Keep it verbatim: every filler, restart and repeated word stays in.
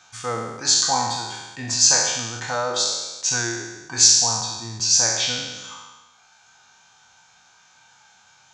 from this point of intersection of the curves to this point of the intersection.